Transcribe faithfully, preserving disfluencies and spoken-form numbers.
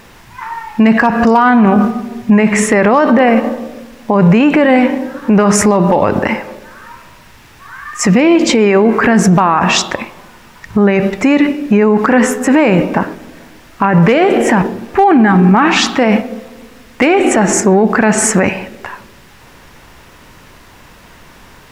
Neka planu, nek se rode od igre do slobode. Cveće je ukras bašte, leptir je ukras cveta, a deca puna mašte, deca su ukras sveta.